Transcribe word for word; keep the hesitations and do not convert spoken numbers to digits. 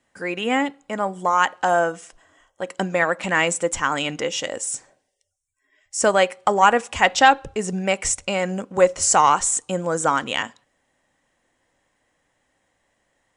ingredient in a lot of like Americanized Italian dishes. So like a lot of ketchup is mixed in with sauce in lasagna.